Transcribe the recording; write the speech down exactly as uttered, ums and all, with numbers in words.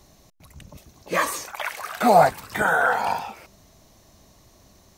Yes! Good girl!